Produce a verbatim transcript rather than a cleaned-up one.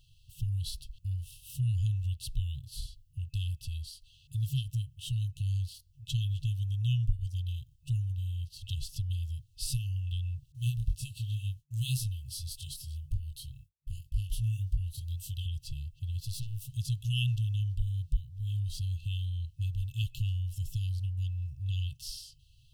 forest of four hundred spirits or deities, and the fact that Sri Lanka has changed even the number within it strongly suggests to me that sound and maybe particularly resonance is just as important, but perhaps more important than fidelity. You know, it's a sort of it's a grander number, but we also hear maybe an echo of the Thousand and One Nights